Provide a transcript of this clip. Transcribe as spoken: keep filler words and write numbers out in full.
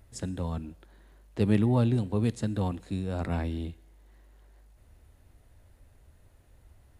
สันดรแต่ไม่รู้ว่าเรื่องพระเวสสันดรคืออะไร